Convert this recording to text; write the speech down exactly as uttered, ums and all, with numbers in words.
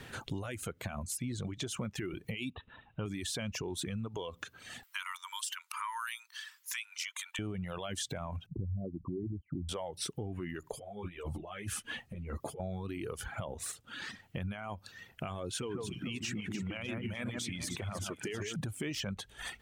life accounts. These, and we just went through eight of the essentials in the book that are the most empowering things you can do in your lifestyle to have the greatest results over your quality of life and your quality of health. And now, uh, so, so each you can manage, manage these accounts. If they're deficient,